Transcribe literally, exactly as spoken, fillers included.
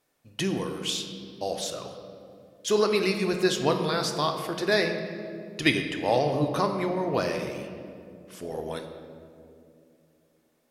doers also. So let me leave you with this one last thought for today. To be good to all who come your way. For one.